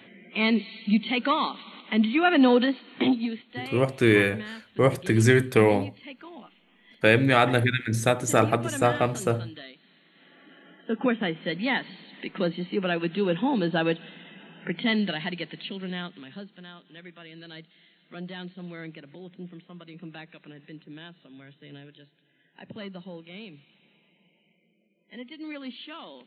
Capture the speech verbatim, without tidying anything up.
and you take off. And did you ever notice you stay رحت رحت جزيرة ترون فاهمني قعدنا كده من الساعة تسعة لحد الساعة خمسة. Of course I said yes because you see what I would do at home is I would pretend that I had to get the children out and my husband out and everybody, and then I'd run down somewhere and get a bulletin from somebody and come back up and I'd been to mass somewhere, see, and I would just I played the whole game. And it didn't really show.